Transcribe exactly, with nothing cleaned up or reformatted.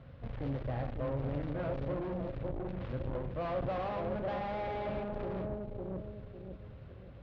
In the tadpole in the pool, the bullfrog on the bank.